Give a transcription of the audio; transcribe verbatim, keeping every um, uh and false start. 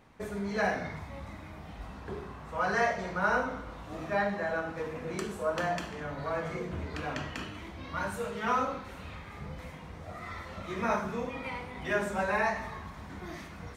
Sembilan. Solat imam bukan dalam kategori solat yang wajib diulang. Maksudnya imam tu dia solat